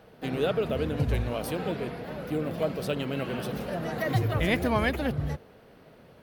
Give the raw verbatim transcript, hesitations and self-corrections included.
Continuidad, pero también de mucha innovación porque tiene unos cuantos años menos que nosotros. En este momento